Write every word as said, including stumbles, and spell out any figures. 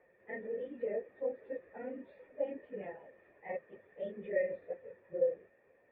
and the leader posted armed sentinels at its dangerous surface zone.